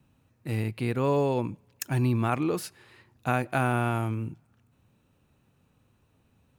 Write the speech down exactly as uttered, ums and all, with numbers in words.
Eh, quiero animarlos a, a